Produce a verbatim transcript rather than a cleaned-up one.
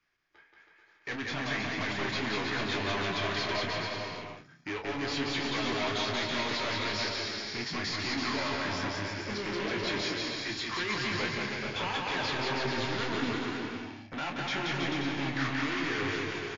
Every time I my fourteen-year-old comes along and talks about it, you know, all the sisters I watch make all this ideas, makes my skin crawl, it's just, it's crazy, but the podcast world is really an opportunity to be creative